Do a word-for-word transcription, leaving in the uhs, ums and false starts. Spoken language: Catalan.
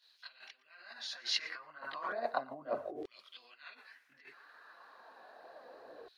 A la teulada s'aixeca una torre amb una cúpula octogonal de